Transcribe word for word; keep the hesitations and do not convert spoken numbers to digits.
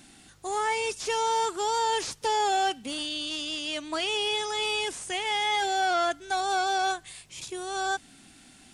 Ой, чого ж тобі, милий, все одно, що